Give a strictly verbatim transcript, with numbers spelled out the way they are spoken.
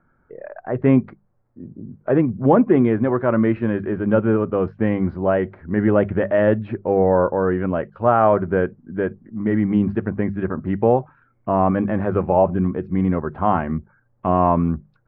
I think I think one thing is network automation is, is another of those things, like maybe like the edge or or even like cloud that that maybe means different things to different people, um, and, and has evolved in its meaning over time. Um,